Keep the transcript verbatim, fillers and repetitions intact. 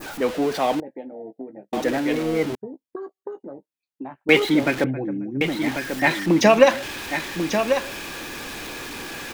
เดี๋ยวกูซ้อมในเปียโนกูเนี่ยกูจะนั่งเล่นปุ๊บปุ๊บปุ๊บแล้วนะเวทีมันจะหมุนเวทีมันจะนะมึงชอบเลยนะมึงชอบเลย